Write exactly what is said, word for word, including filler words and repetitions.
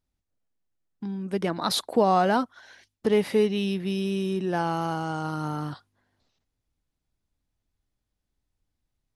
Mm, vediamo, a scuola preferivi la...